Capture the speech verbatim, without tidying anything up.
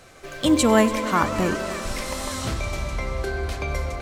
Enjoy Heartbeat.